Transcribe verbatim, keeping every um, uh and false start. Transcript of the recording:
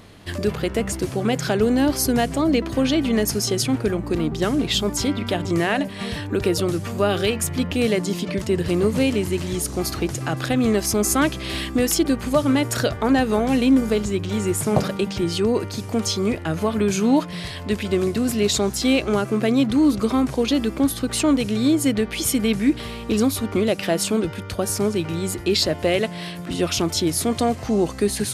Deux prétextes pour mettre à l'honneur ce matin les projets d'une association que l'on connaît bien, les Chantiers du Cardinal. L'occasion de pouvoir réexpliquer la difficulté de rénover les églises construites après mille neuf cent cinq, mais aussi de pouvoir mettre en avant les nouvelles églises et centres ecclésiaux qui continuent à voir le jour. Depuis deux mille douze, les Chantiers ont accompagné douze grands projets de construction d'églises et depuis ses débuts, ils ont soutenu la création de plus de trois cents églises et chapelles. Plusieurs chantiers sont en cours, que ce soit